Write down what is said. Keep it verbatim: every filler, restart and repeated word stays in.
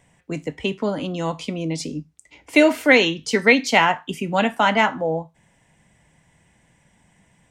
with the people in your community. Feel free to reach out if you want to find out more.